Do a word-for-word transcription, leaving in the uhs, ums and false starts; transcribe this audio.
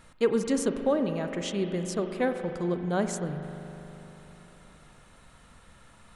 It was disappointing after she had been so careful to look nicely.